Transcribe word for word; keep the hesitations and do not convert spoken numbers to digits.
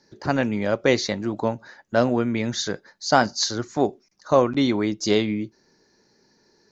他的女儿被选入宫，能闻明史，善辞赋，后立为婕妤。